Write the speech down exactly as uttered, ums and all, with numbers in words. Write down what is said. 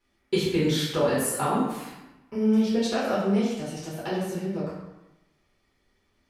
Ich bin stolz auf. Ich bin stolz auf mich, dass ich das alles so hinbekomme.